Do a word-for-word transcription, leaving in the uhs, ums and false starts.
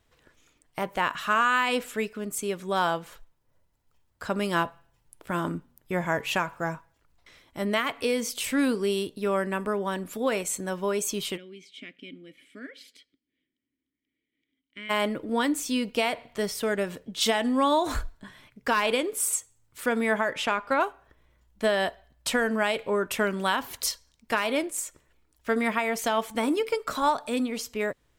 at that high frequency of love coming up from your heart chakra. And that is truly your number one voice, and the voice you should always check in with first. And once you get the sort of general guidance from your heart chakra, the turn right or turn left guidance from your higher self, then you can call in your spirit